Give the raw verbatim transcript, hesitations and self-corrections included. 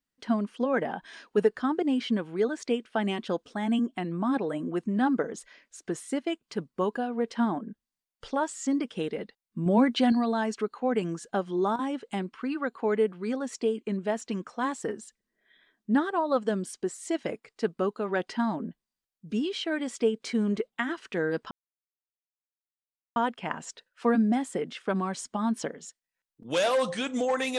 Tone Florida with a combination of real estate financial planning and modeling with numbers specific to Boca Raton, plus syndicated, more generalized recordings of live and pre-recorded real estate investing classes, not all of them specific to Boca Raton. Be sure to stay tuned after the podcast for a message from our sponsors. Well, good morning.